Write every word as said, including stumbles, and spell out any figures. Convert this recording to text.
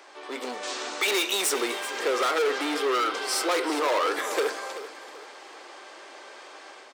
We can beat it easily, because I heard these were slightly hard.